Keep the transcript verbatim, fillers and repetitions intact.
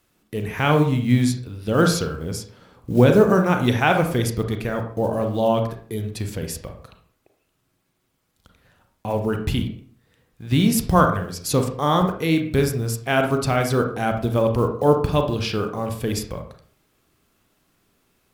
in how you use their service, whether or not you have a Facebook account or are logged into Facebook. I'll repeat. These partners, so if I'm a business advertiser, app developer, or publisher on Facebook,